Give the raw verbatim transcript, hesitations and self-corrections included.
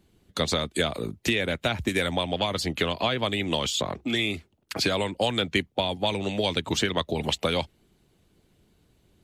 ja tiede, tähtitieden maailma varsinkin on aivan innoissaan. Niin. Siellä on onnentippaa valunut muualta kuin silmäkulmasta jo